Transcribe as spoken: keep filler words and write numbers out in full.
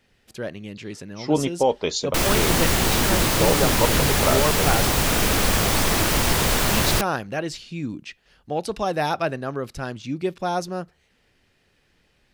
threatening injuries and illnesses. The point is that each time, that is huge. Multiply that by the number of times you give plasma,